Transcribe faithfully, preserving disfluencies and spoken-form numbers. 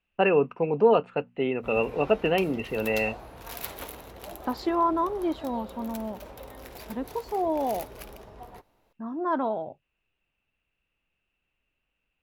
彼を今後どう扱っていいのかが分かってないんですよね。私は何でしょう、その、それこそ、なんだろ